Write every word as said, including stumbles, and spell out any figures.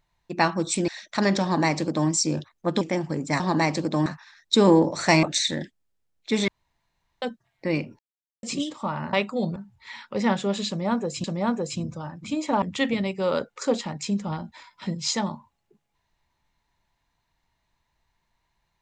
一般会去那，他们正好卖这个东西，我都带回家，正好卖这个东西就很好吃，就是对。青团来跟我们，我想说是什么样子的青什么样子的青团？听起来这边的一个特产青团很像。